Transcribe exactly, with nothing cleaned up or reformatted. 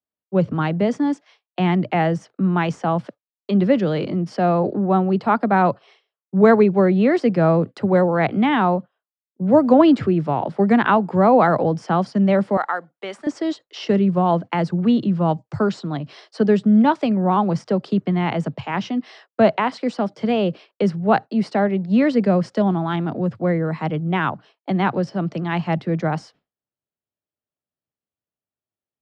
with my business and as myself individually. And so when we talk about where we were years ago to where we're at now, we're going to evolve. We're going to outgrow our old selves, and therefore our businesses should evolve as we evolve personally. So there's nothing wrong with still keeping that as a passion, but ask yourself today, is what you started years ago still in alignment with where you're headed now? And that was something I had to address